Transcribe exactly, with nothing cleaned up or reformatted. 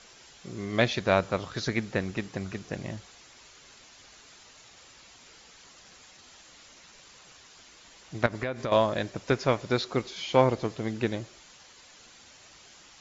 ماشي، ده ده رخيصة جدا جدا جدا يعني. ده بجد اه، انت بتدفع في ديسكورد في الشهر تلتمية جنيه.